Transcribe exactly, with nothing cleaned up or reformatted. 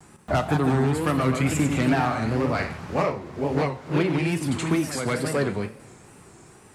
After the rules from O T C came out, and they were like, whoa, whoa, whoa, we, we need some tweaks legislatively.